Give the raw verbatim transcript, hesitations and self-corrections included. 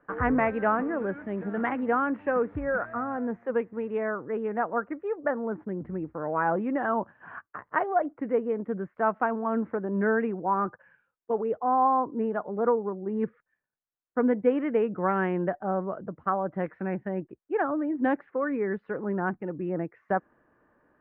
I'm Maggie Dawn. You're listening to the Maggie Dawn Show here on the Civic Media Radio Network. If you've been listening to me for a while, you know I like to dig into the stuff. I'm one for the nerdy walk, but we all need a little relief from the day-to-day grind of the politics. And I think, you know, these next four years certainly not going to be an exception.